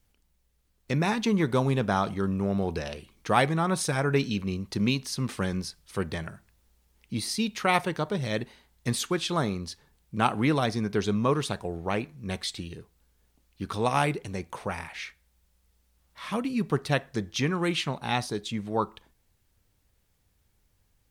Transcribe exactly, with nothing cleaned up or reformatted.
Imagine you're going about your normal day, driving on a Saturday evening to meet some friends for dinner. You see traffic up ahead and switch lanes, not realizing that there's a motorcycle right next to you. You collide and they crash. How do you protect the generational assets you've worked